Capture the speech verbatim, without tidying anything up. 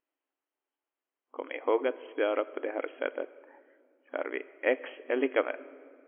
Kom ihåg att svara på det här sättet. Så har vi x är lika med